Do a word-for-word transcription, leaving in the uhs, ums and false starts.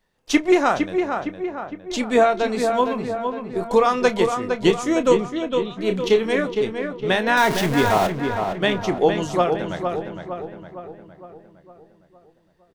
Cibihane. Cibihane. Cibihane. Cibihadan isim olur mu? Kur'an'da geçiyor. Geçiyor da diye bir kelime yok ki. Menakibihane. Menkib, omuzlar demek.